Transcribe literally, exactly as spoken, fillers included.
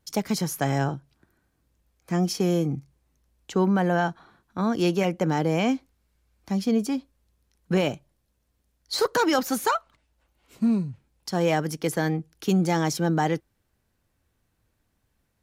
시작하셨어요. 당신 좋은 말로 어? 얘기할 때 말해. 당신이지? 왜? 술값이 없었어? 음. 저희 아버지께서는 긴장하시면 말을